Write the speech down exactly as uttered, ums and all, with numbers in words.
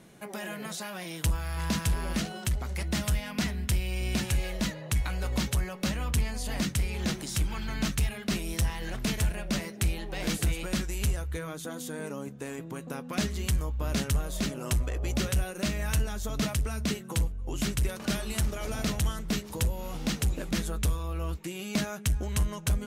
Pero no sabe igual, ¿pa' qué te voy a mentir? Ando con culo pero pienso en ti. Lo que hicimos no lo quiero olvidar, lo quiero repetir, baby. Estás perdida, ¿qué vas a hacer hoy? Te vi puesta para el gym, no para el vacilón. Baby, tú eras real, las otras plástico. Pusiste hasta liendra, habla romántico. Le pienso todos los días, uno no cambia.